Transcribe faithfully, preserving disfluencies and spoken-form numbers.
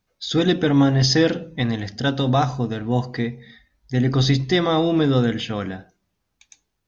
Suele permanecer en el estrato bajo del bosque del ecosistema húmedo del Yola.